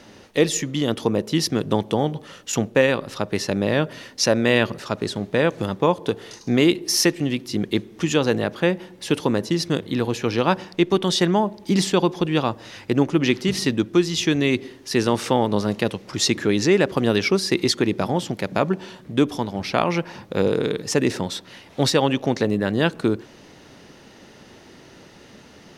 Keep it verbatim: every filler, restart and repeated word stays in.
Elle subit un traumatisme d'entendre son père frapper sa mère, sa mère frapper son père, peu importe, mais c'est une victime. Et plusieurs années après, ce traumatisme, il ressurgira et potentiellement, il se reproduira. Et donc l'objectif, c'est de positionner ces enfants dans un cadre plus sécurisé. La première des choses, c'est est-ce que les parents sont capables de prendre en charge euh, sa défense. On s'est rendu compte l'année dernière que